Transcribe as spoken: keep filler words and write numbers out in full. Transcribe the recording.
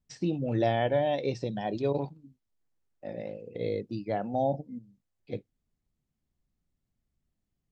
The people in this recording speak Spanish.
simular eh, escenarios, eh, eh, digamos, que